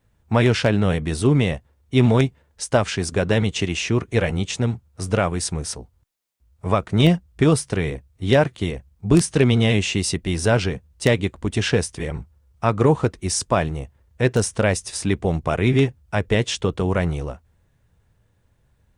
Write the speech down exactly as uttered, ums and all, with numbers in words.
мое шальное безумие и мой, ставший с годами чересчур ироничным, здравый смысл. В окне пестрые, яркие, быстро меняющиеся пейзажи, тяги к путешествиям, а грохот из спальни, эта страсть в слепом порыве, опять что-то уронила.